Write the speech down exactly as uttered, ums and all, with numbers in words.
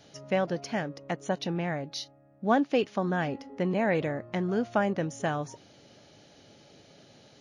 failed attempt at such a marriage. One fateful night, the narrator and Lu find themselves